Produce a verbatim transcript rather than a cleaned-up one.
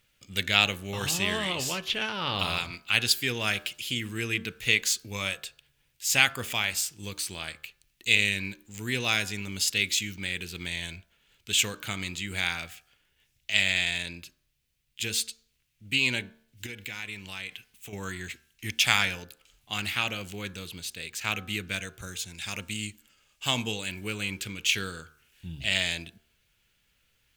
the God of War oh, series. Oh, watch out. Um, I just feel like he really depicts what sacrifice looks like in realizing the mistakes you've made as a man, the shortcomings you have, and just being a good guiding light for your your child on how to avoid those mistakes, how to be a better person, how to be humble and willing to mature. Hmm. And